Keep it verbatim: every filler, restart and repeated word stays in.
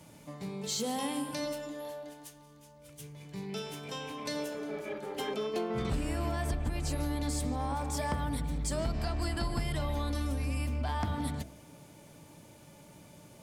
J'aime. He was a preacher in a small town, took up with a widow on the rebound.